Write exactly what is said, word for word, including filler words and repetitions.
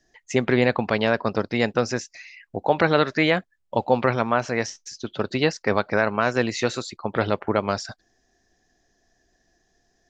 Siempre viene acompañada con tortilla. Entonces, o compras la tortilla o compras la masa y haces tus tortillas, que va a quedar más delicioso si compras la pura masa.